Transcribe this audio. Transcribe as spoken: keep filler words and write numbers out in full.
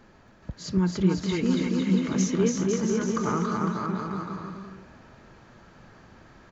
Смотреть фильм непосредственно в руках.